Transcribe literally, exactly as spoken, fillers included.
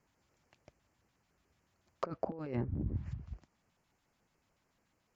какое